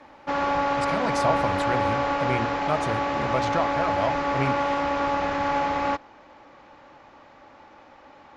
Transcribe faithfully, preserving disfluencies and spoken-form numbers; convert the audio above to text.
It's kind of like cell phones, really. I mean, not to, but to draw a parallel. I mean,